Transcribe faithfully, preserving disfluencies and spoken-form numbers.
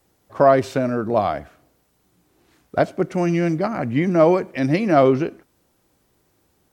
Christ-centered life. That's between you and God. You know it, and He knows it.